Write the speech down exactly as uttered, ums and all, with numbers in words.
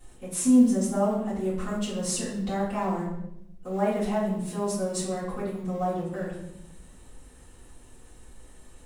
It seems as though, at the approach of a certain dark hour, the light of heaven fills those who are quitting the light of earth.